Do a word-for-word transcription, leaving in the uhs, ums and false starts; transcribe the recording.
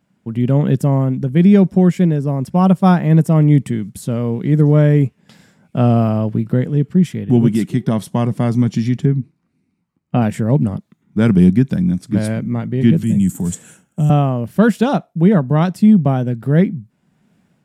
Well, you don't. It's on the video portion is on Spotify and it's on YouTube. So either way, uh, we greatly appreciate it. Will we get kicked off Spotify as much as YouTube? I sure hope not. That'll be a good thing. That's a good. That might be a good, good venue thing. for us. Uh, first up, we are brought to you by the great